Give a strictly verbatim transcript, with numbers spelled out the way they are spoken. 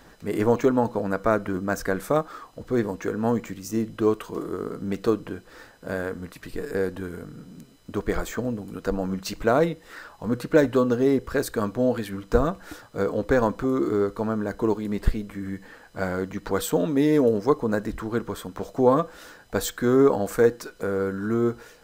Mais éventuellement, quand on n'a pas de masque alpha, on peut éventuellement utiliser d'autres euh, méthodes de, euh, euh, de, d'opération, donc notamment multiply. En multiply donnerait presque un bon résultat. Euh, on perd un peu euh, quand même la colorimétrie du, euh, du poisson, mais on voit qu'on a détouré le poisson. Pourquoi? Parce que en fait, euh, le